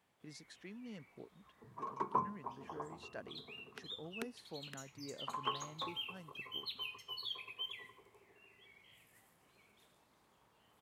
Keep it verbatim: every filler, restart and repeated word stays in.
It is extremely important that a beginner in literary study should always form an idea of the man behind the book.